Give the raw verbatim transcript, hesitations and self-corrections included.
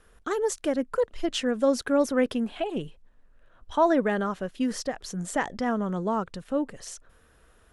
I must get a good picture of those girls raking hay. Polly ran off a few steps and sat down on a log to focus.